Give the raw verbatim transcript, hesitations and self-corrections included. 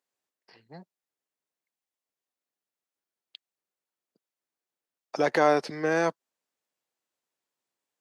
اهم. La carte mère.